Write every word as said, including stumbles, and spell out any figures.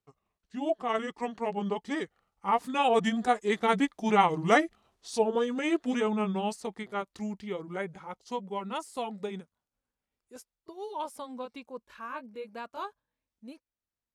त्यो कार्यक्रम प्रबन्धकले आफ्ना अधीनका एकाधिक कुराहरूलाई समयमै पुर्याउन नसकेका त्रुटिहरूलाई ढाकछोप गर्न सक्दैन। यस्तो असङ्गतिको थाक देख्दा त निकै